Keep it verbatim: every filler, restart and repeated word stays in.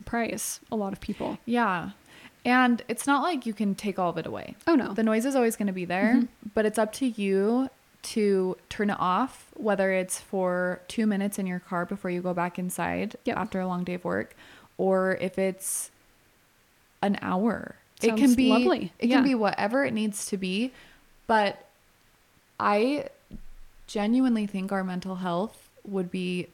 price a lot of people. Yeah. And it's not like you can take all of it away. Oh, no. The noise is always going to be there, mm-hmm. but it's up to you to turn it off, whether it's for two minutes in your car before you go back inside yep. after a long day of work, or if it's an hour. Sounds it can be lovely. It yeah. can be whatever it needs to be. But I genuinely think our mental health would be